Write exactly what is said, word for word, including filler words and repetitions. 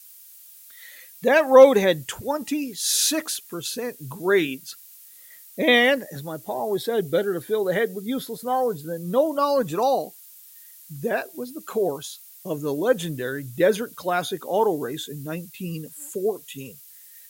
That road had twenty-six percent grades. And, as my pa always said, better to fill the head with useless knowledge than no knowledge at all. That was the course of the legendary Desert Classic Auto Race in nineteen fourteen.